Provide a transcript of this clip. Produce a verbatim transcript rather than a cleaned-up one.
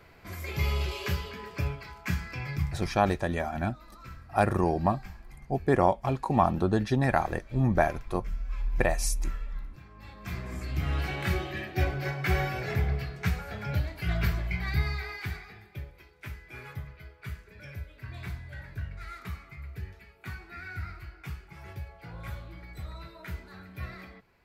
Sociale italiana, a Roma operò al comando del generale Umberto Presti.